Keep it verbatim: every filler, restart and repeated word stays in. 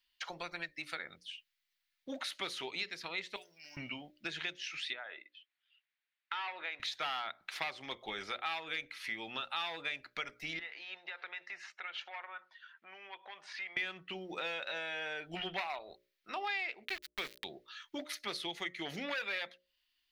completamente diferentes. O que se passou, e atenção, este é o mundo das redes sociais. Há alguém que está, que faz uma coisa, há alguém que filma, há alguém que partilha e imediatamente isso se transforma num acontecimento uh, uh, global. Não é? O que é que se passou? O que se passou foi que houve um adepto